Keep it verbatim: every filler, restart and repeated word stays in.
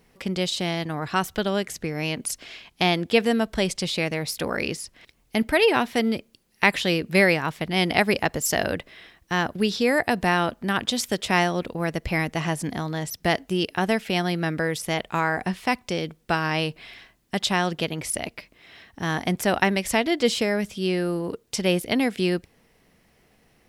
condition or hospital experience and give them a place to share their stories. And pretty often, actually very often in every episode, uh, we hear about not just the child or the parent that has an illness, but the other family members that are affected by a child getting sick. Uh, and so I'm excited to share with you today's interview.